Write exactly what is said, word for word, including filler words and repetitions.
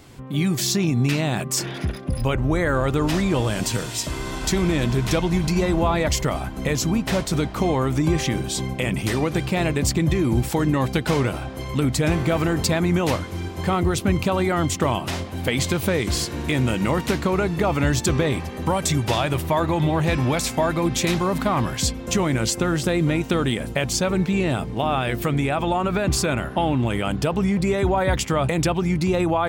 You've seen the ads, but where are the real answers? Tune in to W D A Y Extra as we cut to the core of the issues and hear what the candidates can do for North Dakota. Lieutenant Governor Tammy Miller, Congressman Kelly Armstrong, face-to-face in the North Dakota Governor's Debate, brought to you by the Fargo-Moorhead West Fargo Chamber of Commerce. Join us Thursday, May thirtieth at seven p.m. live from the Avalon Event Center, only on W D A Y Extra and W D A Y